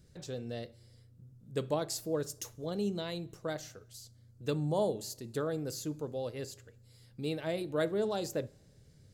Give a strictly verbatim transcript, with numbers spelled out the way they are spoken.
Imagine that the Bucs forced twenty-nine pressures, the most during the Super Bowl history. I mean, I, I realize that